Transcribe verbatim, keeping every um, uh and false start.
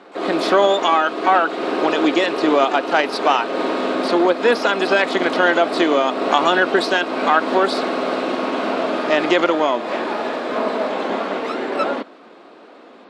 control our arc when we get into a, a tight spot. So with this, I'm just actually going to turn it up to uh, one hundred percent arc force and give it a weld.